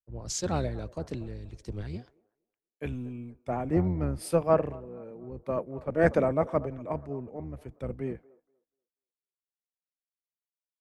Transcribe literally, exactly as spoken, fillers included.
مؤثرة على العلاقات ال الاجتماعية؟ التعليم صِغَر وط وطبيعة العلاقة بين الأب والأم في التربية.